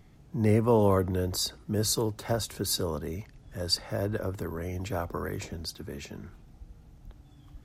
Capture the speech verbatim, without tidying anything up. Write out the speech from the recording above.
Naval Ordnance Missile Test Facility as head of the Range Operations Division.